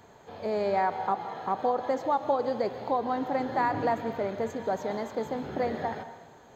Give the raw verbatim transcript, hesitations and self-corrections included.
eh, aportes o apoyos de cómo enfrentar las diferentes situaciones que se enfrenta